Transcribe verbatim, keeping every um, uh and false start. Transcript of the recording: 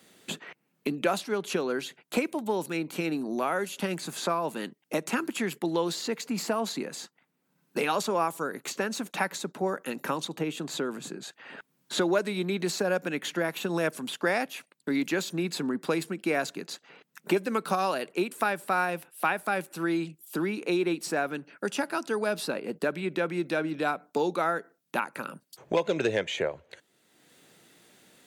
Industrial chillers capable of maintaining large tanks of solvent at temperatures below sixty Celsius. They also offer extensive tech support and consultation services. So whether you need to set up an extraction lab from scratch or you just need some replacement gaskets, give them a call at eight five five, five five three, three eight eight seven or check out their website at w w w dot bogart dot com. Welcome to the Hemp Show.